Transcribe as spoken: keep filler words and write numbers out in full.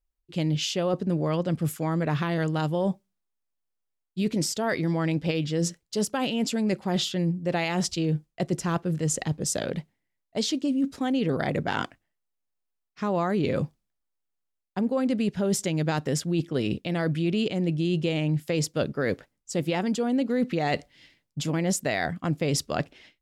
can show up in the world and perform at a higher level, you can start your morning pages just by answering the question that I asked you at the top of this episode. That should give you plenty to write about. How are you? I'm going to be posting about this weekly in our Beauty and the Ghee Gang Facebook group. So if you haven't joined the group yet, join us there on Facebook.